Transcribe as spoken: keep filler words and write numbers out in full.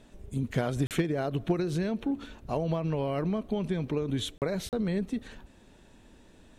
Em caso de feriado, por exemplo, há uma norma contemplando expressamente